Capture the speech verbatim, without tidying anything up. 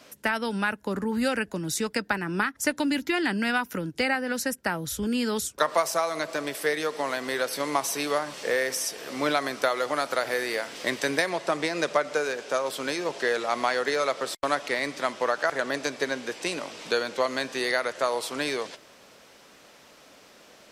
Estado Marco Rubio reconoció que Panamá se convirtió en la nueva frontera de los Estados Unidos. Lo que ha pasado en este hemisferio con la inmigración masiva es muy lamentable, es una tragedia. Entendemos también de parte de Estados Unidos que la mayoría de las personas que entran por acá realmente tienen destino de eventualmente llegar a Estados Unidos.